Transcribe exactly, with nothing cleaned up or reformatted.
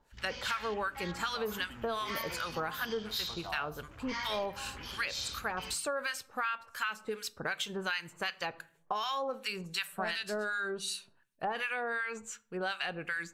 That cover work in television and film, it's over one hundred fifty thousand people, scripts, craft service, props, costumes, production design, set deck, all of these different editors. Editors. We love editors.